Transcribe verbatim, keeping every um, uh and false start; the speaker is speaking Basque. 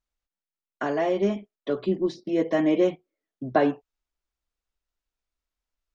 Hala ere, toki guztietan ere, baita